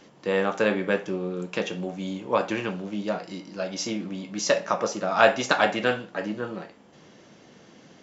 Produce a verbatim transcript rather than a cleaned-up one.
then after that we went to catch a movie. !wah! during the movie ya it like you see we we sat couple seat ah I this time I didn't I didn't like